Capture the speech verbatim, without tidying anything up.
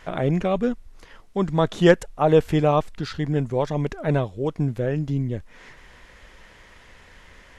Eingabe und markiert alle fehlerhaft geschriebenen Wörter mit einer roten Wellenlinie.